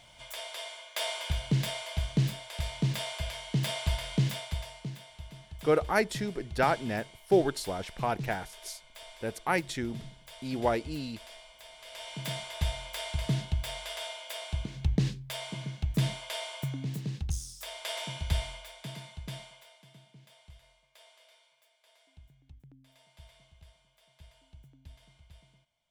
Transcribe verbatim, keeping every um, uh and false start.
Go to itube.net forward slash podcasts. That's iTube, E Y E.